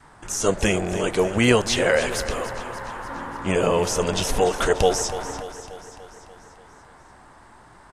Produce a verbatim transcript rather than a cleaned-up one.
Something like a wheelchair expo. You know, something just full of cripples.